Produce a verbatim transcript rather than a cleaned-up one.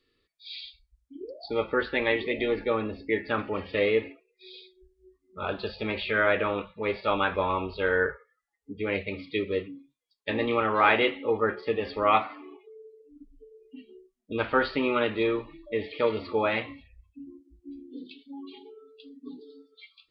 So the first thing I usually do is go in the Spirit Temple and save, uh, just to make sure I don't waste all my bombs or do anything stupid. And then you want to ride it over to this rock. And the first thing you want to do is kill the Squay.